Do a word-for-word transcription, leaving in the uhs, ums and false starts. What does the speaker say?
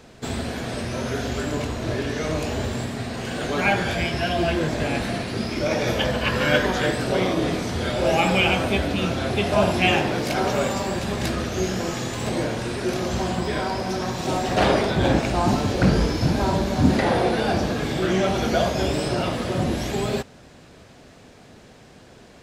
Driver change, I don't like this guy. Oh, I'm going to have fifteen, fifteen ten. Bring you up to the belt.